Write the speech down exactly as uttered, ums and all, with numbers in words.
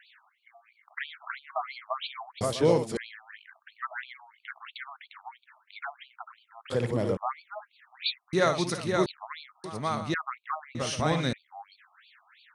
חלק מהדבר. הגיע ערוץ הקיבוץ, כלומר, הגיע ב-שמונה